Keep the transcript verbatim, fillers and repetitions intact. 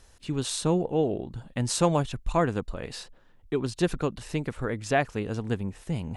He was so old and so much a part of the place, it was difficult to think of her exactly as a living thing.